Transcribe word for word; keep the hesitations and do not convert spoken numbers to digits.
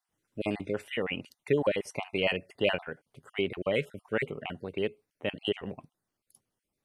when interfering, two waves can be added together to create a wave of greater amplitude than either one.